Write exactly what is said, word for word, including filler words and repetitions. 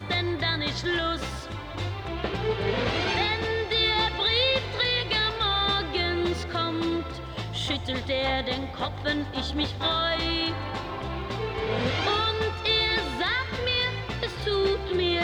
denn dann ist Schluss. Wenn der Briefträger morgens kommt, schüttelt er den Kopf, wenn ich mich freu. Und er sagt mir, es tut mir